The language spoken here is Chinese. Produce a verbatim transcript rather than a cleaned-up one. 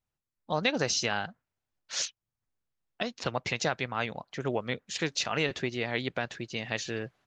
哦，那个在西安。哎，怎么评价兵马俑啊？就是我们是强烈推荐，还是一般推荐，还是？